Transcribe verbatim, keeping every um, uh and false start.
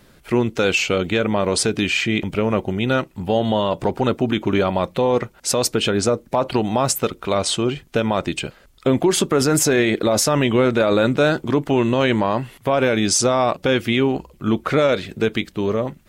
Frunteș, German, Rosetti și împreună cu mine vom propune publicului amator sau specializat patru masterclass-uri tematice. În cursul prezenței la San Miguel de Allende, grupul Noima va realiza pe viu lucrări de pictură